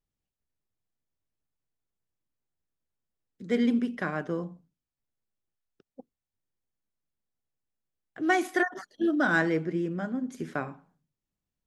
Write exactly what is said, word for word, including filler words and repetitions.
Dell'impiccato. Ma è strato male prima, non si fa.